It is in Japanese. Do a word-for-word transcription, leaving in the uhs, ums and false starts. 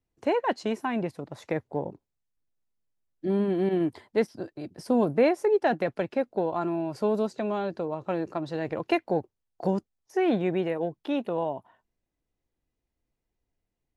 手が小さいんですよ、私結構。うんうん。です。いそう、ベースギターってやっぱり結構あの、想像してもらうと分かるかもしれないけど、結構ごっつい指でおっきいと